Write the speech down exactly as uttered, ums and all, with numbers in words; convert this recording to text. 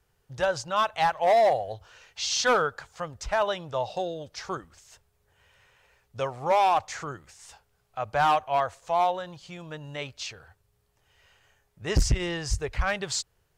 does not at all shirk from telling the whole truth, the raw truth about our fallen human nature. This is the kind of